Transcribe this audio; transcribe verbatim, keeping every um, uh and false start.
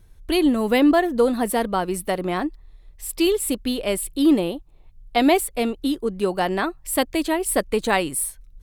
April November दोन हजार बावीस दरम्यान, स्टील सीपीएसइने एमएसएमई उद्योगांना सत्तेचाळीस सत्तेचाळीस.